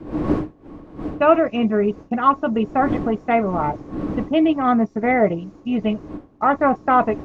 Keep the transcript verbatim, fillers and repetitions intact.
Shoulder injuries can also be surgically stabilized, depending on the severity, using arthroscopic